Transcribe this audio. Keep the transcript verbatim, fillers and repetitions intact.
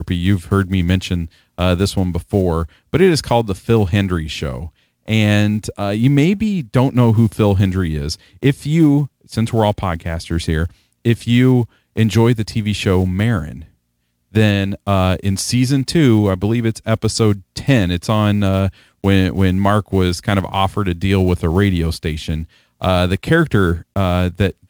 You've heard me mention uh, this one before, but it is called The Phil Hendrie Show. And uh, you maybe don't know who Phil Hendrie is. If you, since we're all podcasters here, if you enjoy the T V show Marin, then uh, in season two, I believe it's episode ten, it's on uh, when, when Mark was kind of offered a deal with a radio station. Uh, the character uh, that